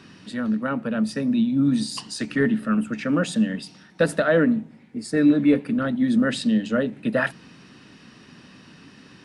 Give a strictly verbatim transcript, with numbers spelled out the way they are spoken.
here on the ground, but I'm saying they use security firms, which are mercenaries. That's the irony. They say Libya could not use mercenaries, right? Gaddafi